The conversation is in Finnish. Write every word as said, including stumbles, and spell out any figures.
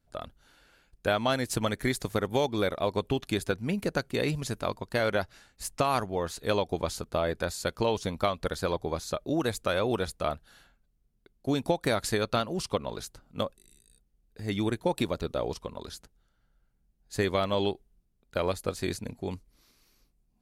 Tämä mainitsemani Christopher Vogler alkoi tutkia sitä, että minkä takia ihmiset alkoi käydä Star Wars-elokuvassa tai tässä Close Encounters-elokuvassa uudestaan ja uudestaan kuin kokeakseen jotain uskonnollista. No, he juuri kokivat jotain uskonnollista. Se ei vaan ollut tällaista siis niin kuin